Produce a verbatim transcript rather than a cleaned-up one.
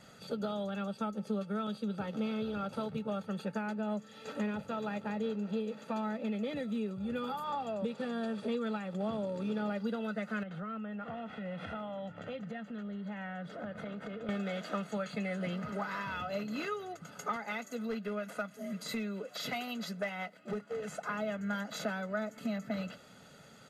ago, and I was talking to a girl, and she was like, man, you know, I told people I was from Chicago, and I felt like I didn't get far in an interview, you know, oh. because they were like, whoa, you know, like, we don't want that kind of drama in the office. So it definitely has a tainted image, unfortunately. Wow. And you are actively doing something to change that with this I Am Not Chiraq campaign.